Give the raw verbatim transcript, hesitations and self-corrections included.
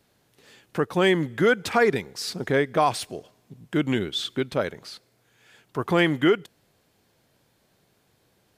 Proclaim good tidings, okay, gospel, good news, good tidings. Proclaim good